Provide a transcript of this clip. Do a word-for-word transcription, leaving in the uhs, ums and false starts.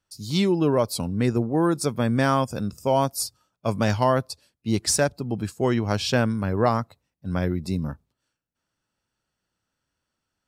Yiu l'ratzon. May the words of my mouth and thoughts of my heart be acceptable before you, Hashem, my rock and my redeemer.